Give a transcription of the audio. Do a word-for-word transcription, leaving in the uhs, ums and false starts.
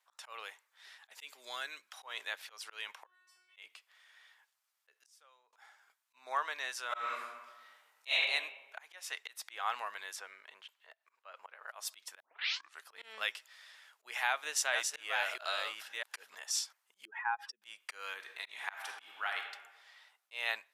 Totally. I think one point that feels really important to make, so Mormonism, and, and I guess it, it's beyond Mormonism, and, but whatever, I'll speak to that specifically. Mm. Like, we have this That's idea right. of uh, goodness. You have to be good and you have to be right. And